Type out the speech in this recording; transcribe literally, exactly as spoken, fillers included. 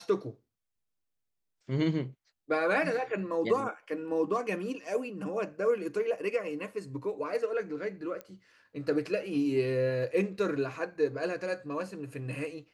اشتكوا. بأمانة لأ كان موضوع يعني كان موضوع جميل أوي إن هو الدوري الإيطالي لأ رجع ينافس بقوة، وعايز أقول لك لغاية دلوقتي أنت بتلاقي إنتر لحد بقى لها تلات مواسم في النهائي.